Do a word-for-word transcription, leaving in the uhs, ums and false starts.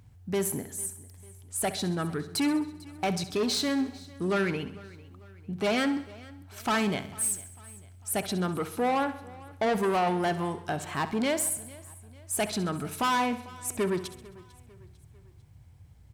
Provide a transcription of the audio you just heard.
business. Section number two, education, learning. Then finance. Section number four, overall level of happiness. Section number five, spiritual.